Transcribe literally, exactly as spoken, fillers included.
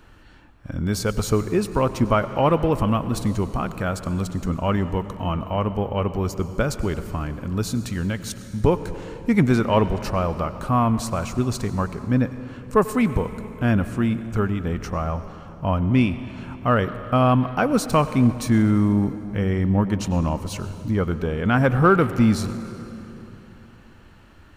And this episode is brought to you by Audible. If I'm not listening to a podcast, I'm listening to an audiobook on Audible. Audible is the best way to find and listen to your next book. You can visit audibletrial.com slash real estate market minute for a free book and a free thirty-day trial on me. All right, um, I was talking to a mortgage loan officer the other day, and I had heard of these